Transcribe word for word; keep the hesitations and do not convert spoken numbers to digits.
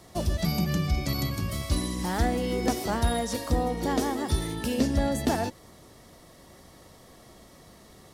Ainda faz de conta que não está